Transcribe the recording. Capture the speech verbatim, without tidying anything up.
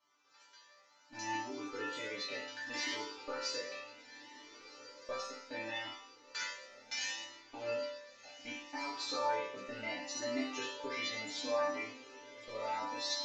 Bukod ko rin siya guys kaya nasigo plastic plastic thing na yan. On the outside of the net, so the net just pushes in slightly, so allow this